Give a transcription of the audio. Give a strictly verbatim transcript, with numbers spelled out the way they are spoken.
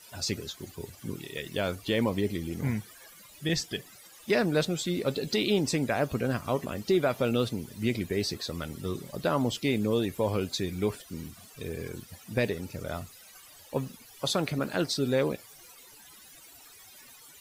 Jeg har sikkerhedssko på. Nu, jeg, jeg jammer virkelig lige nu. Mm. Hvis det. Jamen lad os nu sige, og det, det er en ting, der er på den her outline. Det er i hvert fald noget sådan virkelig basic, som man ved. Og der er måske noget i forhold til luften, øh, hvad det end kan være. Og, og sådan kan man altid lave